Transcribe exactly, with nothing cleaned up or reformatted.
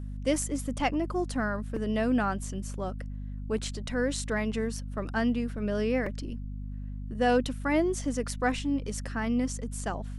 This is the technical term for the no-nonsense look, which deters strangers from undue familiarity, though to friends his expression is kindness itself.